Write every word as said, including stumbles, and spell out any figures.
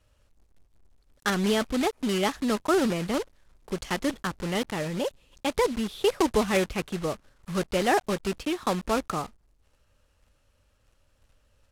আমি আপোনাক নিৰাশ নকৰোঁ, মেডাম। কোঠাটোত আপোনাৰ কাৰণে এটা বিশেষ উপহাৰো থাকিব হোটেলৰ অতিথিৰ সম্পৰ্ক।